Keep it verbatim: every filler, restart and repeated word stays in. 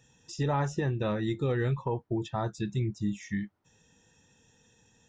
希拉县的一个人口普查指定地区。